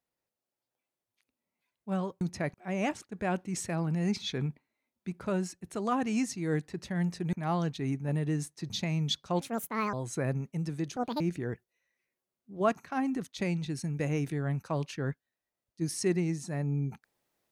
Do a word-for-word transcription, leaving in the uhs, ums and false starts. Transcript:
Well, Newtek, I asked about desalination because it's a lot easier to turn to new technology than it is to change cultural styles and individual behavior. What kind of changes in behavior and culture do cities and